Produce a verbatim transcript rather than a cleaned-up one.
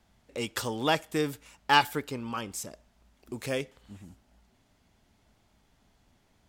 a collective African mindset. Okay? Mm-hmm.